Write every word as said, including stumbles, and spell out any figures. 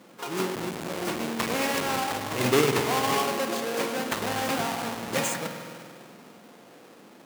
Indeed.